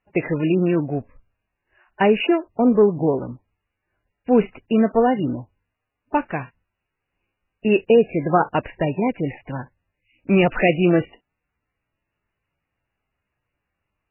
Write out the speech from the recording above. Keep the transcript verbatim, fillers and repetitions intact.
так и в линию губ. А еще он был голым. Пусть и наполовину. Пока. И эти два обстоятельства, необходимость